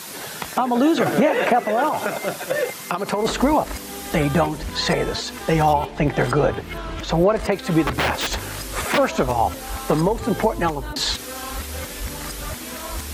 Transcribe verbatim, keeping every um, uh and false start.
I'm a loser. Yeah, capital L. I'm a total screw-up. They don't say this. They all think they're good. So what it takes to be the best. First of all, the most important elements